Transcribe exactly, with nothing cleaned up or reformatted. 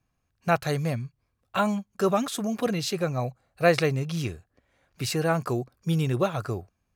नाथाय मेम, आं गोबां सुबुंफोरनि सिगाङाव रायज्लायनो गियो। बिसोरो आंखौ मिनिनोबो हागौ।